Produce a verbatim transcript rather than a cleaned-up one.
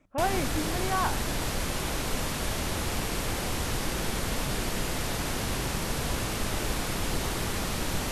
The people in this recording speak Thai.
เฮ้ยจริงไหมเนี่ย